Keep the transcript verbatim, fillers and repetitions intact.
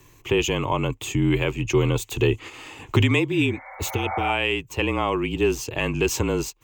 pleasure and honor to have you join us today. Could you maybe start by telling our readers and listeners